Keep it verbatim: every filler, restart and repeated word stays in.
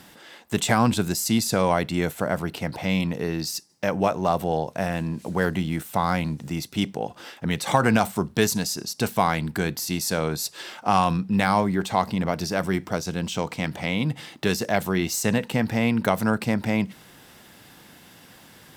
The challenge of the C I S O idea for every campaign is at what level and where do you find these people? I mean, it's hard enough for businesses to find good C I S Os. Um, now you're talking about, does every presidential campaign, does every Senate campaign, governor campaign,